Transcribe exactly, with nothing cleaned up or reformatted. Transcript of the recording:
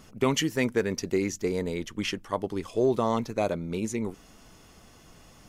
Don't you think that in today's day and age, we should probably hold on to that amazing